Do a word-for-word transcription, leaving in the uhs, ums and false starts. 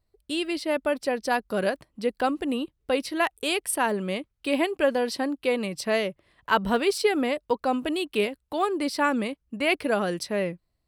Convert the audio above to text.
ई विषय पर चर्चा करत जे कम्पनी पछिला एक सालमे केहन प्रदर्शन कयने छै आ भविष्यमे ओ कम्पनी के कोन दिशामे देखि रहल छै।